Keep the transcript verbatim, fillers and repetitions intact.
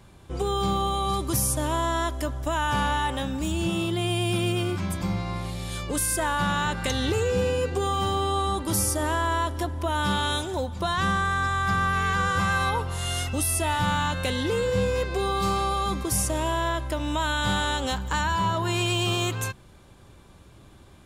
Bugusa ka pa namilit, usa ka libog, usa ka pang upaw, usa ka libog, usa ka mga awit.